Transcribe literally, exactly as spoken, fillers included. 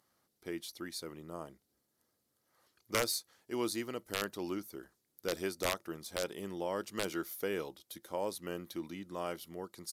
page three seventy-nine. Thus, it was even apparent to Luther that his doctrines had in large measure failed to cause men to lead lives more consistent